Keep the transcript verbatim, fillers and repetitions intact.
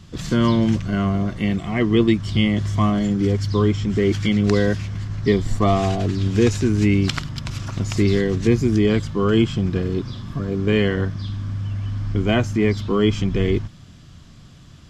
the film, uh, and I really can't find the expiration date anywhere. If uh, this is the, let's see here, if this is the expiration date right there, if that's the expiration date,